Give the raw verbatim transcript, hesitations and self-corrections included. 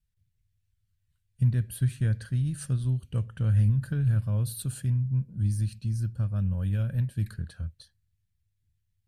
In der Psychiatrie versucht Doktor Henkel herauszufinden, wie sich diese Paranoia entwickelt hat.